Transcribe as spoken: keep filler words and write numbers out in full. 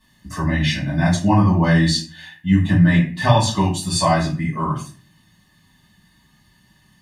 information. And that's one of the ways you can make telescopes the size of the Earth.